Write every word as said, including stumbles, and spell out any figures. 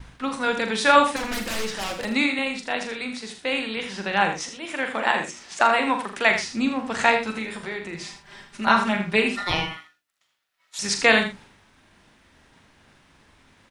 Ploeggenoten hebben zoveel medailles gehad. En nu ineens tijdens de Olympische Spelen liggen ze eruit. Ze liggen er gewoon uit. Ze staan helemaal perplex. Niemand begrijpt wat hier gebeurd is. Vanavond naar de beter. Het is kennelijk